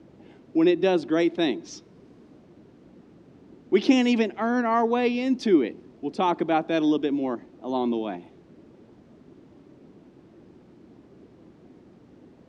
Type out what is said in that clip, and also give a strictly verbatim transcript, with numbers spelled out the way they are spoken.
when it does great things. We can't even earn our way into it. We'll talk about that a little bit more along the way.